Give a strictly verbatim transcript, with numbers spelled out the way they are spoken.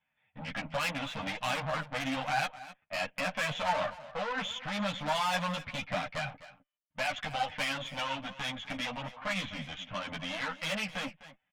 And you can find us on the iHeartRadio app at F S R or stream us live on the Peacock app. Basketball fans know that things can be a little crazy this time of the year. Anything